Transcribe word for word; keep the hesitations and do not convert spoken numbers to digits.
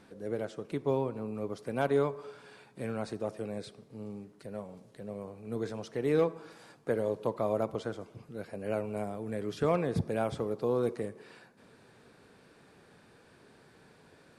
De ver a su equipo en un nuevo escenario, en unas situaciones que no, que no, no hubiésemos querido, pero toca ahora, pues eso, regenerar una, una ilusión, esperar sobre todo de que